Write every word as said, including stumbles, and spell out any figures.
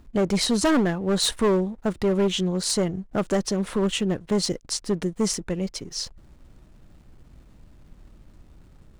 Lady Susanna was full of the original sin of that unfortunate visit to the Disabilities.